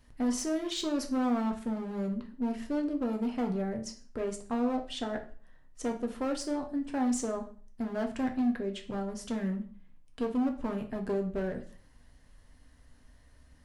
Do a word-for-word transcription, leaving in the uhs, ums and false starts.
As soon as she was well off from the wind, we filled away the head-yards, braced all up sharp, set the foresail and trysail, and left our anchorage well astern, giving the point a good berth.